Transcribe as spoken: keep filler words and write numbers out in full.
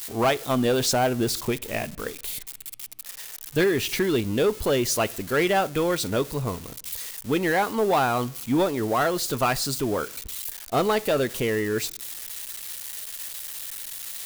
right on the other side of this quick ad break. There is truly no place like the great outdoors in Oklahoma. When you're out in the wild, you want your wireless devices to work. Unlike other carriers,